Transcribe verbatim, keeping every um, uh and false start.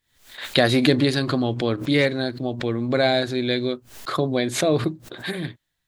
Que así que empiezan como por pierna, como por un brazo y luego como en Soul.